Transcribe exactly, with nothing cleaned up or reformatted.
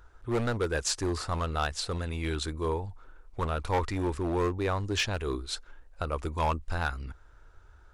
Remember that still summer night so many years ago, when I talked to you of the world beyond the shadows, and of the god Pan.